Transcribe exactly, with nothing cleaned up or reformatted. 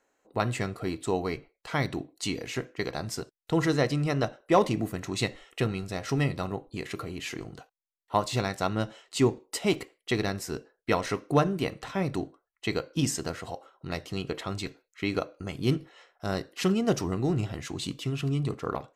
完全可以作为态度解释这个单词，同时在今天的标题部分出现，证明在书面语当中也是可以使用的。好，接下来咱们就 take 这个单词表示观点态度这个意思的时候，我们来听一个场景，是一个美音，呃，声音的主人公你很熟悉，听声音就知道了。